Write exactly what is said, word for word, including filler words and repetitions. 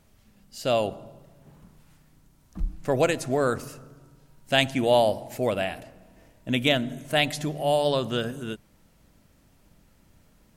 So, for what it's worth, thank you all for that. And again, thanks to all of the, the